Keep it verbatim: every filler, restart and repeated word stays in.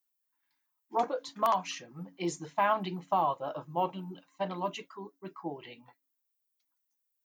Robert Marsham is the founding father of modern phonological recording.